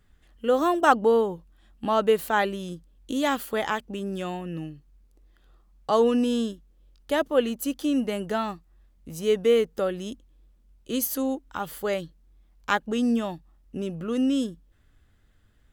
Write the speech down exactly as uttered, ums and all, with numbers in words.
Lorang gbagbo maube fali iyafue akpinyonu. Ouni ke politiki ndengan viebe toli isu afue akpinyo ni bluni